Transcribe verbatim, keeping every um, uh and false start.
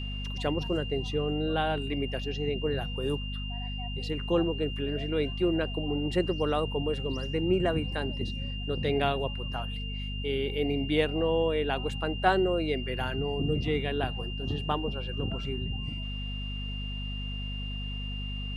Escuchamos con atención las limitaciones que tienen con el acueducto. Es el colmo que en pleno siglo veintiuno, como un centro poblado como ese, con más de mil habitantes, no tenga agua potable. Eh, en invierno el agua es pantano y en verano no llega el agua, entonces vamos a hacer lo posible.